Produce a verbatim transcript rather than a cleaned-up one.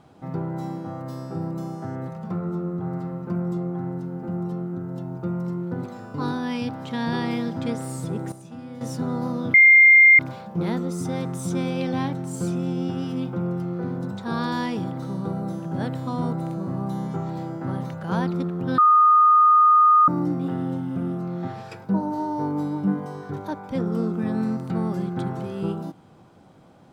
Why, a child just six years old never set sail at sea, tired, cold, but hopeful, what God had planned for me. Oh, a pilgrim for to be.